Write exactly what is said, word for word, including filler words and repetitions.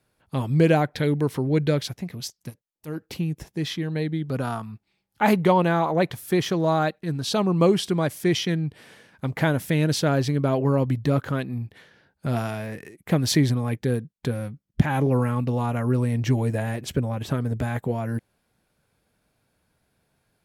uh, mid-October for wood ducks. I think it was the thirteenth this year maybe, but um, I had gone out. I like to fish a lot in the summer. Most of my fishing, I'm kind of fantasizing about where I'll be duck hunting uh, come the season. I like to, to paddle around a lot. I really enjoy that. Spend a lot of time in the backwater.